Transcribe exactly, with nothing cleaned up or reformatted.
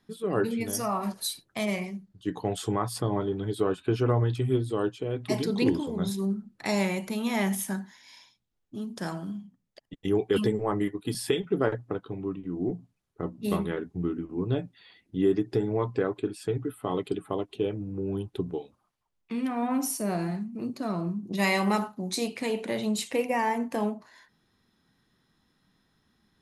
Do resort, né? resort. É, De consumação ali no resort, porque geralmente resort é é tudo tudo incluso, né? incluso. É, tem essa. Então, E eu, eu tenho um amigo que sempre vai para Camboriú, para sim. Balneário Camboriú, né? E ele tem um hotel que ele sempre fala, que ele fala que é muito bom. Nossa, então, já é uma dica aí pra gente pegar, então.